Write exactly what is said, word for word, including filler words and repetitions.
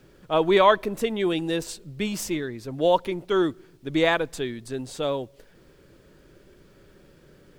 Uh, we are continuing this B series and walking through the Beatitudes, and so